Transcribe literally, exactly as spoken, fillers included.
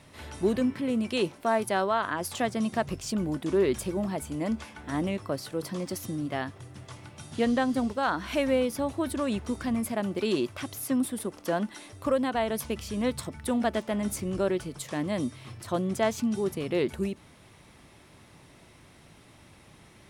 모든 클리닉이 파이자와 아스트라제네카 백신 모두를 제공하지는 않을 것으로 전해졌습니다. 연방정부가 해외에서 호주로 입국하는 사람들이 탑승 수속 전 코로나 바이러스 백신을 접종받았다는 증거를 제출하는 전자신고제를 도입